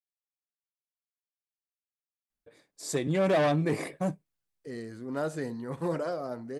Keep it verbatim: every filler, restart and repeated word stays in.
Señora bandeja. Es una señora